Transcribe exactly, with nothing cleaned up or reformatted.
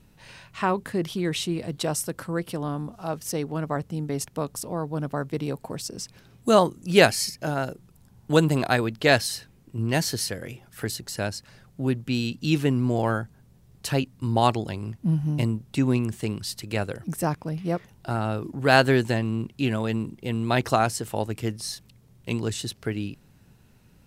How could he or she adjust the curriculum of, say, one of our theme-based books or one of our video courses? Well, yes. Uh, one thing I would guess necessary for success would be even more tight modeling mm-hmm. and doing things together. Exactly, yep. Uh, rather than, you know, in, in my class, if all the kids' English is pretty